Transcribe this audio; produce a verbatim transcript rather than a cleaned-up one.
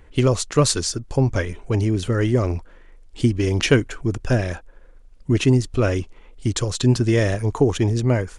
He lost Drusus at Pompey when he was very young, he being choked with a pear, which in his play he tossed into the air and caught in his mouth.